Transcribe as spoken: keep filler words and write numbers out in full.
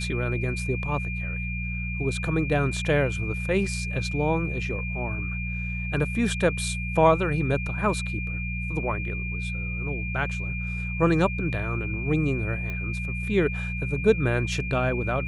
he ran against the apothecary, who was coming downstairs with a face as long as your arm, and a few steps farther he met the housekeeper, for the wine dealer was uh, an old bachelor, running up and down and wringing her hands for fear that the good man should die without